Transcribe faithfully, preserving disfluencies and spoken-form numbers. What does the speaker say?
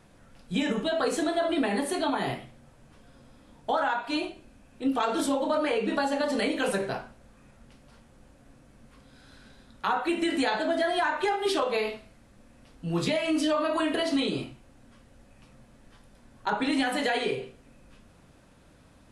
ये रुपए पैसे मैंने अपनी मेहनत से कमाया है और आपके इन फालतू शौकों पर मैं एक भी पैसा खर्च नहीं कर सकता। आपकी तीर्थ यात्रा पर जाना ये आपकी अपनी शौक है, मुझे इन शौक में कोई इंटरेस्ट नहीं है। आप प्लीज यहां से जाइए।